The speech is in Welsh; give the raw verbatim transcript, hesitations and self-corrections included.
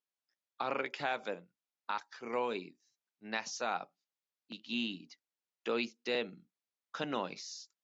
Ar y cefn ac roedd, nesaf, i gyd, doedd dim cynnwys